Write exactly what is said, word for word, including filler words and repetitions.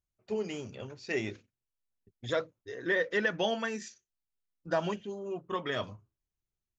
tuning, eu não sei. Já, ele, é- ele é bom, mas dá muito problema.